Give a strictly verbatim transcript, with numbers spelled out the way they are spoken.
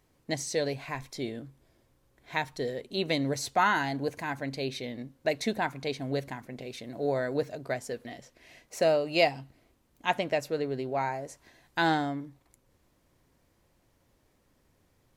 necessarily have to have to even respond with confrontation, like to confrontation with confrontation or with aggressiveness. So yeah, I think that's really, really wise. Um,